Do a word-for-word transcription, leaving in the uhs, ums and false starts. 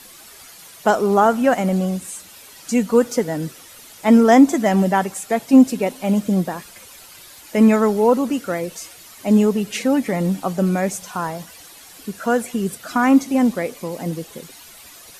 But love your enemies, do good to them, and lend to them without expecting to get anything back. Then your reward will be great, and you will be children of the Most High, because he is kind to the ungrateful and wicked.